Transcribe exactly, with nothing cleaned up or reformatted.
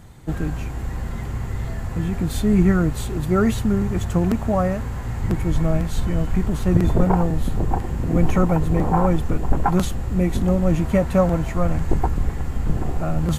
voltage. As you can see here, it's, it's very smooth, it's totally quiet, which was nice. You know, people say these windmills, wind turbines make noise, but this makes no noise. You can't tell when it's running. Uh, this